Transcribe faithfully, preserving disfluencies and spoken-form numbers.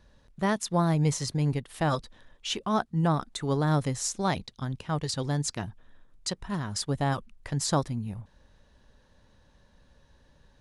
That's why Missus Mingott felt she ought not to allow this slight on Countess Olenska to pass without consulting you.